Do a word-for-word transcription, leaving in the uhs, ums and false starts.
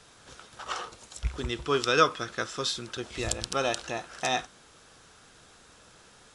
Quindi poi vedrò perché fosse un trippiede. Vedete, è